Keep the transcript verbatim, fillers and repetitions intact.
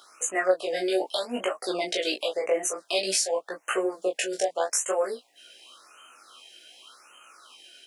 has never given you any documentary evidence of any sort to prove the truth of that story?